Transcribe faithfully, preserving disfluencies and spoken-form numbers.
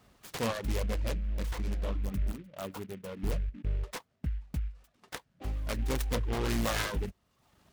for the other head, that's the default one too, as we did earlier. Adjust the whole uh,